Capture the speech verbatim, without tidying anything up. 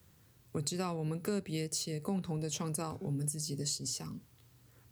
我知道我们个别且共同的创造我们自己的实相，